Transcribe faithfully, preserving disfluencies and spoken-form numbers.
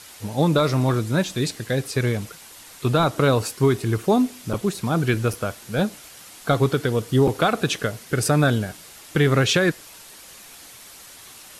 Он даже может знать, что есть какая-то си эр эм-ка. Туда отправился твой телефон, допустим, адрес доставки, да? Как вот эта вот его карточка персональная превращает